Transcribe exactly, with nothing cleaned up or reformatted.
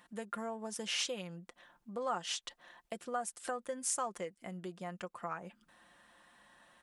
The girl was ashamed, blushed, at last felt insulted, and began to cry.